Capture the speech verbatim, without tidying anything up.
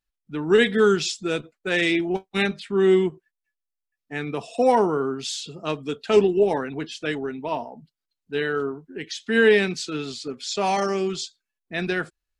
the rigors that they went through and the horrors of the total war in which they were involved, their experiences of sorrows and their